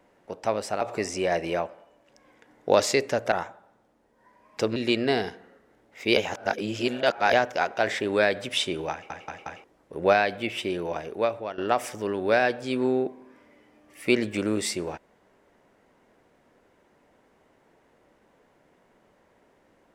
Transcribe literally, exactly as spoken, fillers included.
وطبع سلابك زيادة وستة تملنا في حتى يهلا آيات أقل شيء واجب شيء واي واجب شيء واي وهو اللفظ الواجب في الجلوس واي